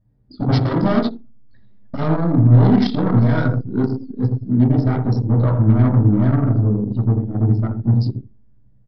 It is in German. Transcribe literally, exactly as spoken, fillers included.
zugestimmt hat. Ähm, nee, stimmt, ja, es ist, ist, wie gesagt, es wird auch mehr und mehr, also ich habe gerade gesagt, fünfzig